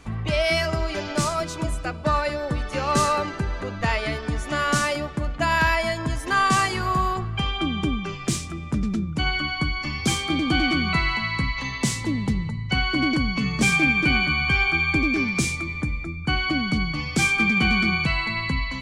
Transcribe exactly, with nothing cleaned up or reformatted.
Белую ночь мы с тобой уйдем, куда я не знаю, куда я не знаю.